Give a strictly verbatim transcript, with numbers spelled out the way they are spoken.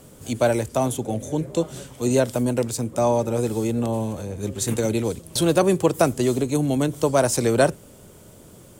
y para el Estado en su conjunto, hoy día también representado a través del gobierno eh, del presidente Gabriel Boric. Es una etapa importante, yo creo que es un momento para celebrar